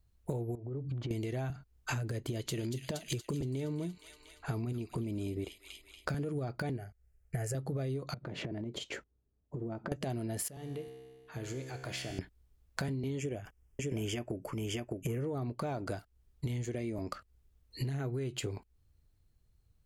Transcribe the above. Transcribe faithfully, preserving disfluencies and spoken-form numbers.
obwo burikugyendera ahagati ya kilomita ikumi n'emwe hamwe n'ikumi n'ibiri. Kandi orwakana naza kubayo akashana n'ekicu. Orwakataano na Sande hajwe akashana kandi n'enjura neija kugwa neija kugwa. Rero orwa mukaaga n'enjura yonka. Nahabwekyo